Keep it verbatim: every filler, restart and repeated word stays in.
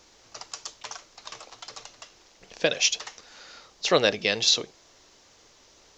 Finished. Let's run that again just so we